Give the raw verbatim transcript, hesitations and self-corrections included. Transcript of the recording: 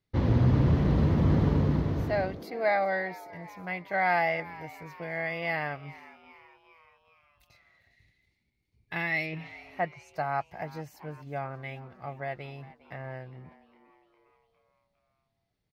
So two hours into my drive, this is where I am. I had to stop. I just was yawning already, and